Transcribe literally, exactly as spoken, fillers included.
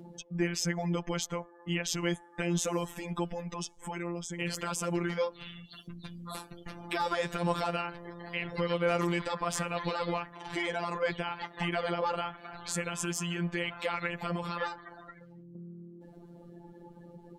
del segundo puesto, y a su vez tan solo cinco puntos fueron los encargados. ¿Estás aburrido? Cabeza mojada. El juego de la ruleta pasará por agua. Gira la ruleta, tira de la barra. Serás el siguiente cabeza mojada.